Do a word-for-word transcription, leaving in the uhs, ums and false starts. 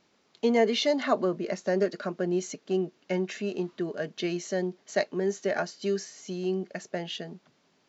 In addition, help will be extended to companies seeking entry into adjacent segments that are still seeing expansion.